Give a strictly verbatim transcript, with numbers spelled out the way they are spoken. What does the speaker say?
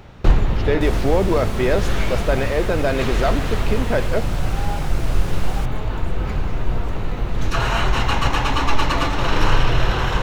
Stell dir vor, du erfährst, dass deine Eltern deine gesamte Kindheit öffnen.